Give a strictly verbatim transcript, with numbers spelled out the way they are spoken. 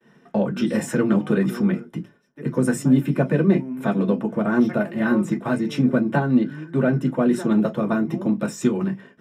oggi essere un autore di fumetti e cosa significa per me farlo dopo quaranta e anzi quasi cinquanta anni durante i quali sono andato avanti con passione,